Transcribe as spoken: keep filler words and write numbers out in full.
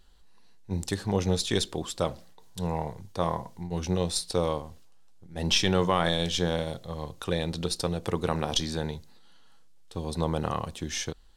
Těch možností je spousta. No, ta možnost menšinová je, že klient dostane program nařízený. To znamená, ať už